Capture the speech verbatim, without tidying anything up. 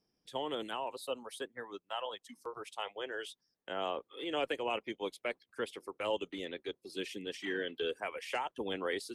Daytona. Now all of a sudden we're sitting here with not only two first-time winners. Uh, you know, I think a lot of people expected Christopher Bell to be in a good position this year and to have a shot to win races.